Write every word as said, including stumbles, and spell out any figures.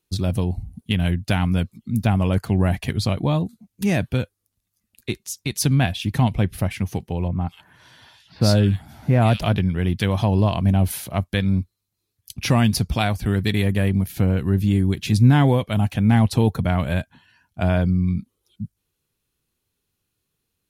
level, you know, down the down the local rec. It was like, well, yeah, but it's it's a mess. You can't play professional football on that. So yeah, I, I didn't really do a whole lot. I mean, I've I've been trying to plow through a video game with for review, which is now up, and I can now talk about it. Um,